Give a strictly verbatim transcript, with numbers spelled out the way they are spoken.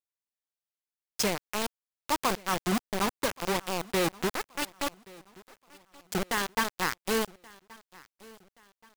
Trẻ em có còn hào hứng nói chuyện mùa hè về ký ức hay không? Chúng ta đang ngạc nhiên.